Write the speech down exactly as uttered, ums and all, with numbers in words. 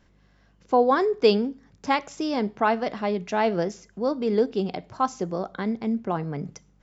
for one thing taxi and private hire drivers will be looking at possible unemployment